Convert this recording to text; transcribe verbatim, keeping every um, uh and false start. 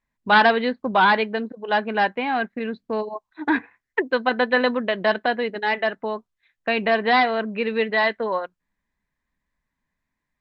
बारह बजे उसको बाहर एकदम से बुला के लाते हैं और फिर उसको तो पता चले वो डर- डरता तो इतना है डरपोक, कहीं डर जाए और गिर विर जाए तो और।